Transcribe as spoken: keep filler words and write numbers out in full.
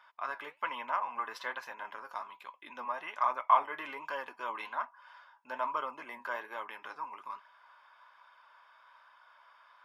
அதை கிளிக் பண்ணிங்கன்னா உங்களுடைய ஸ்டேட்டஸ் என்னன்றது காமிக்கும். இந்த மாதிரி அது ஆல்ரெடி லிங்க் ஆகிருக்கு அப்படின்னா இந்த நம்பர் வந்து லிங்க் ஆகிருக்கு அப்படின்றது உங்களுக்கு வந்து